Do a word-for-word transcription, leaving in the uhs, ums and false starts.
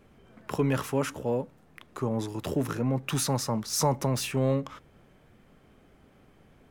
Première fois, je crois, qu'on se retrouve vraiment tous ensemble, sans tension.